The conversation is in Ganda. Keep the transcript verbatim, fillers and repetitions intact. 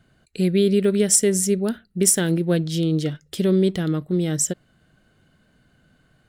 Ebiyiriro bya Ssezzibwa bisangibwa Jinja, kilomita amakumi asatu